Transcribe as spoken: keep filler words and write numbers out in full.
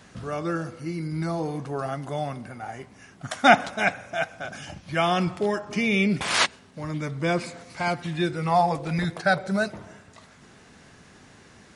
Brother, he knows where I'm going tonight. John fourteen, one of the best passages in all of the New Testament.